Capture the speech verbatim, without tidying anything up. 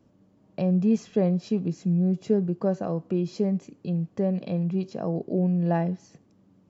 and this friendship is mutual because our patients in turn enrich our own lives